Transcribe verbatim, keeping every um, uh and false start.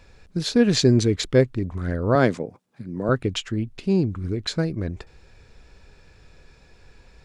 The citizens expected my arrival, and Market Street teemed with excitement.